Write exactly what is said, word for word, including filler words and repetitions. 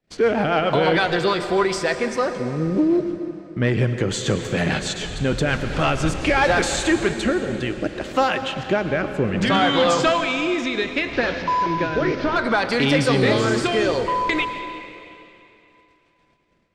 to happen. Oh my god, there's only forty seconds left? Mayhem goes so fast. There's no time for pauses. God, that stupid turtle dude. What the fudge? He's got it out for me. Dude, Sorry, it's so easy to hit that f***ing gun. What are you talking about, dude? It takes a lot of skill.